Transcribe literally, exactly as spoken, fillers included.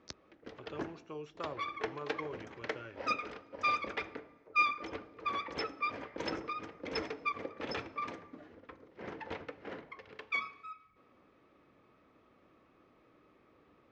Потому что устал, мозгов не хватает.